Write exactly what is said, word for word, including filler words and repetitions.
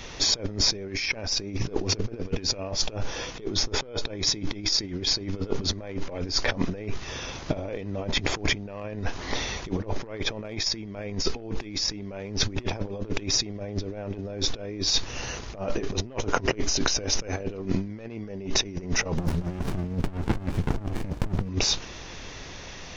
seven series chassis that was a bit of a disaster. It was the first A C D C receiver that was made by this company uh, in nineteen forty-nine. It would operate on A C mains or D C mains. We did have a lot of D C mains around in those days, but it was not a complete success. They had uh, many, many teething troubles.